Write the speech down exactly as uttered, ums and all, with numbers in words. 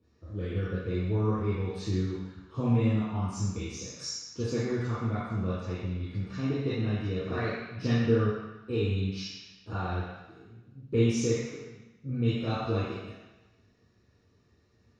later, but they were able to hone in on some basics. Just like we were talking about from blood typing, you can kind of get an idea of like Right. gender, age, uh, basic makeup, like